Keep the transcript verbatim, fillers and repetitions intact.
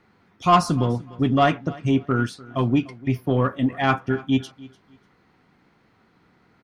possible, we'd like the papers a week before and after each